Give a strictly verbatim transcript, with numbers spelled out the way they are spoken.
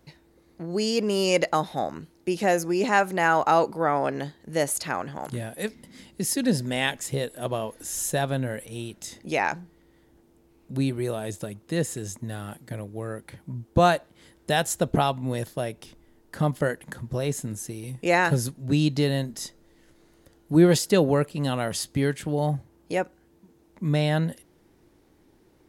we need a home because we have now outgrown this townhome. Yeah. If, as soon as Max hit about seven or eight. Yeah. We realized like this is not going to work. But that's the problem with like comfort complacency. Yeah. Because we didn't, we were still working on our spiritual yep. man.